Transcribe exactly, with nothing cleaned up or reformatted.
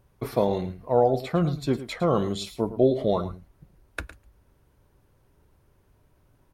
Megaphone are alternative terms for bullhorn.